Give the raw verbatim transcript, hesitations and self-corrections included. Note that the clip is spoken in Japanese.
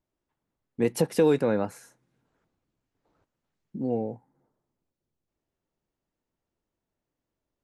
めちゃくちゃ多いと思います。も